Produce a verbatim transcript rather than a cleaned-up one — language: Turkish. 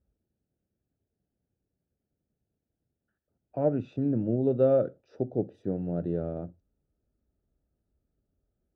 Abi şimdi Muğla'da çok opsiyon var ya.